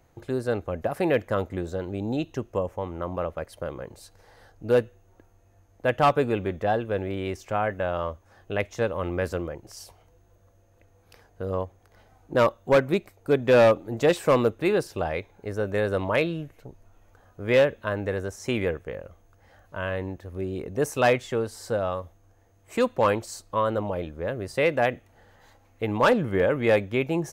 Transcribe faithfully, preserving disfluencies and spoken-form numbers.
conclusion, for definite conclusion, we need to perform number of experiments. The, the topic will be dealt when we start a lecture on measurements. So, now what we could uh, judge from the previous slide is that there is a mild wear and there is a severe wear, and we this slide shows uh, few points on the mild wear. We say that in mild wear we are getting